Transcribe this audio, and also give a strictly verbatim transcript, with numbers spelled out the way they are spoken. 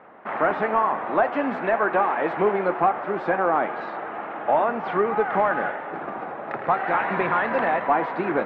Pressing off, Legends Never Dies, moving the puck through center ice. On through the corner. Puck gotten behind the net by Stevens.